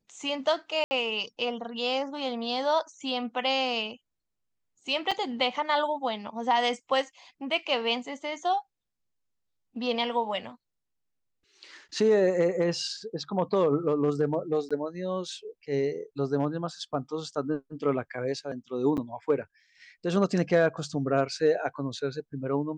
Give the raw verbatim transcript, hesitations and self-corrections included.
Siento que el riesgo y el miedo siempre, siempre te dejan algo bueno. O sea, después de que vences eso, viene algo bueno. Sí, e- e- es, es como todo. lo- Los, demo- los demonios que, los demonios más espantosos están dentro de la cabeza, dentro de uno, no afuera. Entonces uno tiene que acostumbrarse a conocerse primero uno